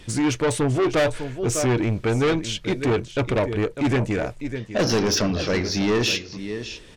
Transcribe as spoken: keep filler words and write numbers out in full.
e eles possam voltar a ser independentes e ter a própria identidade. A denegação de freguesias